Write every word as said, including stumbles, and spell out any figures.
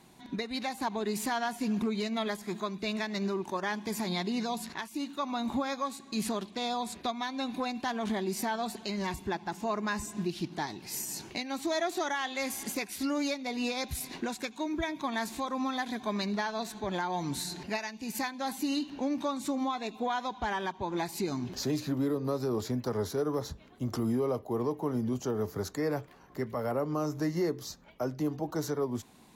Bebidas saborizadas, incluyendo las que contengan endulcorantes añadidos, así como en juegos y sorteos, tomando en cuenta los realizados en las plataformas digitales. En los sueros orales se excluyen del I E P S los que cumplan con las fórmulas recomendadas por la O M S, garantizando así un consumo adecuado para la población. Se inscribieron más de doscientas reservas, incluido el acuerdo con la industria refresquera, que pagará más de I E P S al tiempo que se reduce.